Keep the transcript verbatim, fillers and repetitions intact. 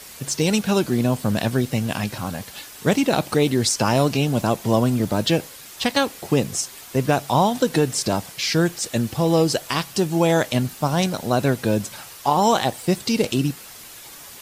It's Danny Pellegrino from Everything Iconic. Ready to upgrade your style game without blowing your budget? Check out Quince. They've got all the good stuff, shirts and polos, activewear, and fine leather goods, all at fifty to eighty